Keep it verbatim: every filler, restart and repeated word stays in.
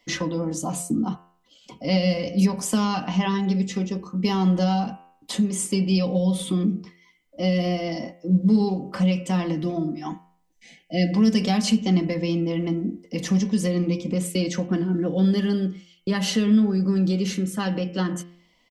oluyoruz aslında. Ee, yoksa herhangi bir çocuk bir anda tüm istediği olsun, ee, bu karakterle doğmuyor. Ee, burada gerçekten ebeveynlerinin e, çocuk üzerindeki desteği çok önemli. Onların yaşlarına uygun gelişimsel beklentileri